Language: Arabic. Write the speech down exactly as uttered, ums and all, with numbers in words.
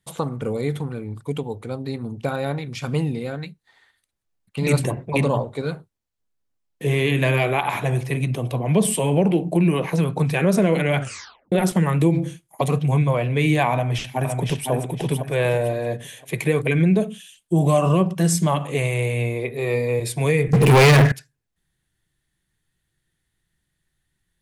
اصلا روايته من الكتب والكلام دي ممتعه يعني، مش همل يعني كأني بسمع جدا محاضره او جدا. كده. إيه لا لا لا، احلى بكتير جدا طبعا. بص هو برضه كله حسب الكونت، يعني مثلا انا انا اسمع من عندهم محاضرات مهمه وعلميه على مش عارف كتب صوت كتب آه، فكريه وكلام من ده. وجربت اسمع آه، آه، اسمه ايه روايات.